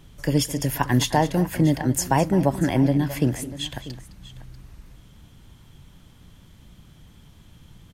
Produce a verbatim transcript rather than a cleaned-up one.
gerichtete Veranstaltung findet am zweiten Wochenende nach Pfingsten statt.